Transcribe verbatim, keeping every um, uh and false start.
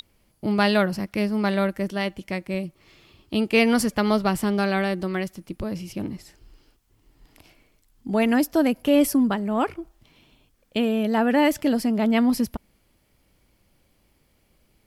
un valor, o sea, qué es un valor, qué es la ética, qué, en qué nos estamos basando a la hora de tomar este tipo de decisiones. Bueno, esto de qué es un valor, eh, la verdad es que los engañamos españoles.